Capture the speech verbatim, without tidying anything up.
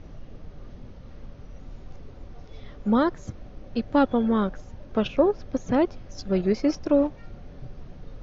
Макс и папа Макс пошел спасать свою сестру.